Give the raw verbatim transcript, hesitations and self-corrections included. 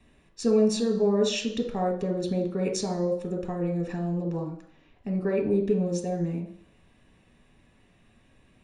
So when Sir Bors should depart, there was made great sorrow for the parting of Helin le Blanc, and great weeping was there made.